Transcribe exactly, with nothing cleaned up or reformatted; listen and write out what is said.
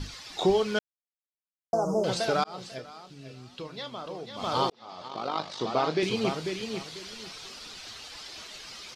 con la mostra. Eh, torniamo a Roma, a Palazzo Barberini.